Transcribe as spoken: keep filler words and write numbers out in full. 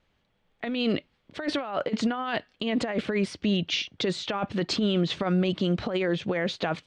I mean, first of all, it's not anti-free speech to stop the teams from making players wear stuff